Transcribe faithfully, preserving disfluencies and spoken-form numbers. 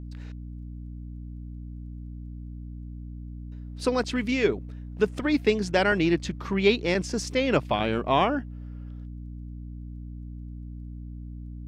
So let's review. The three things that are needed to create and sustain a fire are